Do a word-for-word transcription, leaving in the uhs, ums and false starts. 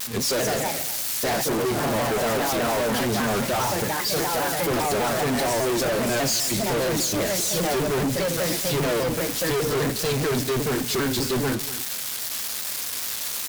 It says that's what we come up with our theology and our doctrine. So doctrine is always a mess because different, you know, different thinkers, different churches, different